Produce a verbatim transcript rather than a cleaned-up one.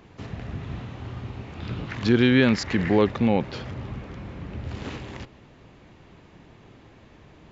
деревенский блокнот.